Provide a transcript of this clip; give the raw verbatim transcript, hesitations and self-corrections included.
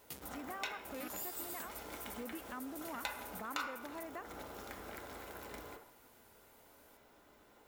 ᱪᱮᱫᱟᱜ ᱟᱢᱟᱜ credit card ᱢᱮᱱᱟᱜᱼᱟ ᱡᱩᱫᱤ ᱟᱢ ᱫᱚ ᱱᱚᱣᱟ ᱵᱟᱢ ᱵᱮᱵᱚᱦᱟᱨ ᱮᱫᱟ ?